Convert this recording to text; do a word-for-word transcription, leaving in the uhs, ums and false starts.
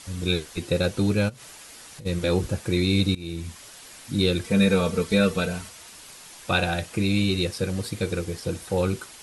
de la literatura. Eh, me gusta escribir y, y el género apropiado para, para escribir y hacer música creo que es el folk.